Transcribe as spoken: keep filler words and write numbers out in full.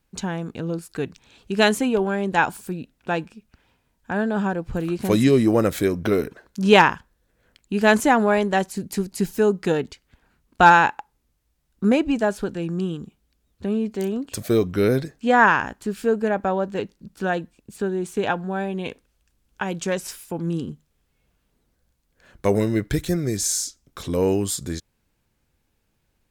time it looks good. You can say you're wearing that for like, I don't know how to put it. You can for you, say, you want to feel good. Yeah, you can say I'm wearing that to to to feel good, but maybe that's what they mean. Don't you think? To feel good? Yeah, to feel good about what they like. So they say I'm wearing it. I dress for me. But when we're picking these clothes, these